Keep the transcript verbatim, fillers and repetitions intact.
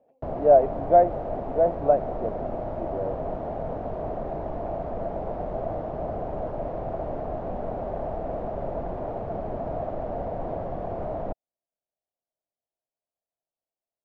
Yeah, if you guys if you guys like the video,